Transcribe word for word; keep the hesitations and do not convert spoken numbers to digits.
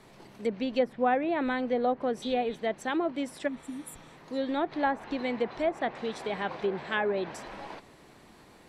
The biggest worry among the locals here is that some of these structures will not last given the pace at which they have been hurried.